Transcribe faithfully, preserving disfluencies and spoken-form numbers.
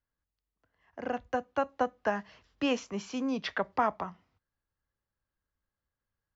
рататата песня синичка папа